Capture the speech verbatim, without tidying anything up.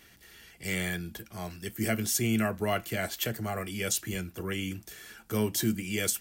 And um, if you haven't seen our broadcast, check them out on E S P N three. Go to the E S